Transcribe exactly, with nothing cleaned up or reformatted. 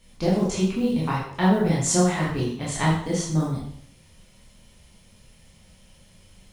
Devil take me if I've ever been so happy as at this moment.